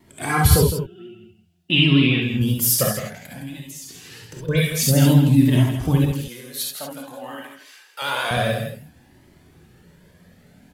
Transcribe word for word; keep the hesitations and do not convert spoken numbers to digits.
absolutely alien meets Star Trek. I mean, it's the way it's filmed, you even have point of views from the Gorn. Uh,